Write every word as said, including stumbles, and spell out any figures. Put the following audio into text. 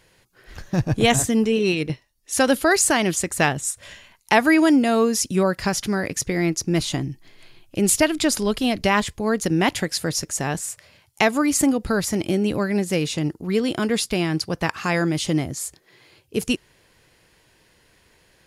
Yes, indeed. So the first sign of success, everyone knows your customer experience mission. Instead of just looking at dashboards and metrics for success, every single person in the organization really understands what that higher mission is. If the